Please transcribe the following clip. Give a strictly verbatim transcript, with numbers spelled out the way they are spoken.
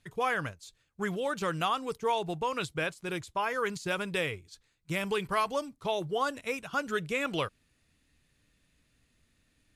Requirements. Rewards are non-withdrawable bonus bets that expire in seven days. Gambling problem? Call one eight hundred gambler.